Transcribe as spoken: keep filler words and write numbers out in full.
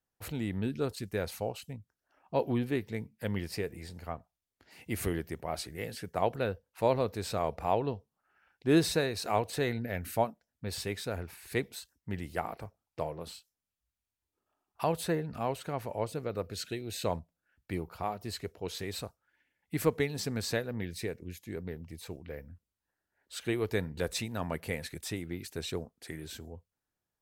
offentlige midler til deres forskning og udvikling af militært isenkram. Ifølge det brasilianske dagblad Folha de São Paulo ledsages aftalen af en fond med seksoghalvfems milliarder dollars. Aftalen afskaffer også, hvad der beskrives som bureaukratiske processer i forbindelse med salg af militært udstyr mellem de to lande, skriver den latinamerikanske tv-station Telesur.